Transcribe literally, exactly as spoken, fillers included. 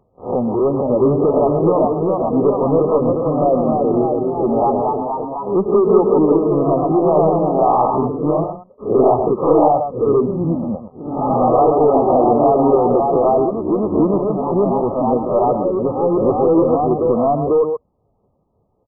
como buen referente camino y de poner por encima del interés general. Esto es lo que me mantiene aún en la atención de las secuelas del civismo. A lo largo del calendario electoral, tiene sus tiempos inexorables. Yo estoy reflexionando